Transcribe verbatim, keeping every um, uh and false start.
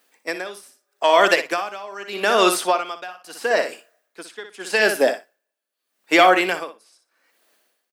And those are that God already knows what I'm about to say, because Scripture says that. He already knows.